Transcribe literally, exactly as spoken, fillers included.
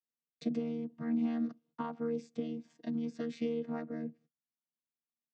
Today, Burnham operates states in the Associated Harbor.